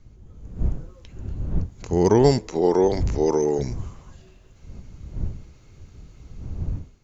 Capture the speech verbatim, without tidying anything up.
пурум пурум пурум